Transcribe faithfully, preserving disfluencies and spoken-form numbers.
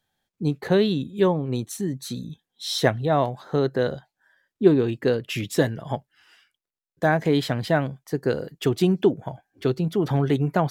你可以用你自己想要喝的又有一个矩阵了、哦、大家可以想象这个酒精度、哦、酒精度从零到